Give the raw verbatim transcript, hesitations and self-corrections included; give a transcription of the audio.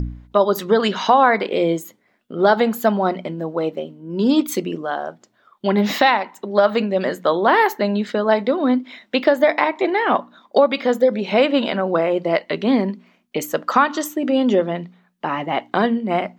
But what's really hard is loving someone in the way they need to be loved, when in fact, loving them is the last thing you feel like doing because they're acting out or because they're behaving in a way that, again, is subconsciously being driven by that unmet